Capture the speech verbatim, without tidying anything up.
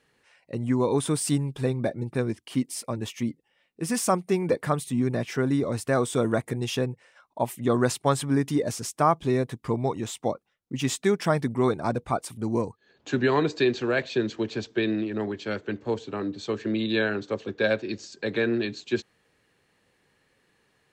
And you were also seen playing badminton with kids on the street. Is this something that comes to you naturally, or is there also a recognition of your responsibility as a star player to promote your sport, which is still trying to grow in other parts of the world? To be honest, the interactions which has been, you know, which have been posted on the social media and stuff like that, it's again, it's just